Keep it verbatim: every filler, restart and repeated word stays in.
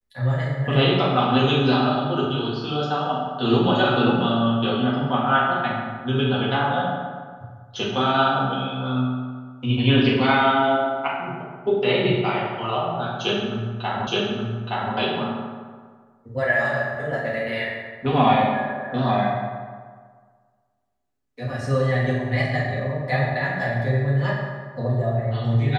À mới đây mới Tôi đây. thấy cộng đồng liên minh giờ nó không có được như hồi xưa sao ạ? Từ lúc mà chắc là từ lúc mà kiểu như là không còn ai phát hành liên minh ở Việt Nam nữa ấy. Chuyển qua ờ, hình hình như là chuyển qua phát quốc tế thì phải, hồi đó là chuyển cả một chuyển cả một ấy mà. Qua rạp á hả? Trước là kênh này nè. Đúng rồi, đúng rồi. À, kiểu hồi xưa nha, vô phòng net là kiểu cả một đám toàn chơi liên minh hết, còn bây giờ thì người chơi